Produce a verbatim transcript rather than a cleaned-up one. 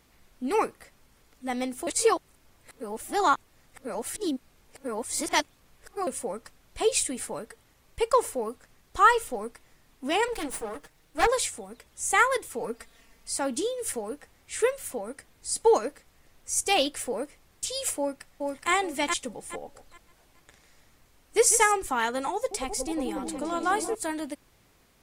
Nork. Lemon fossiel. Rolf villa. Rolf neem. Rolf zit. Rolf fork. Pastry fork. Pickle fork. Pie fork. Ramekin fork. Relish fork. Salad fork. Sardine fork. Shrimp fork. Spork. Steak fork. Tea fork. Fork. And vegetable fork. This sound file and all the text in the article are licensed under the